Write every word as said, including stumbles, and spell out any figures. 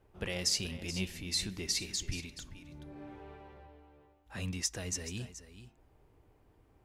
Prece em benefício desse espírito. Ainda estás aí?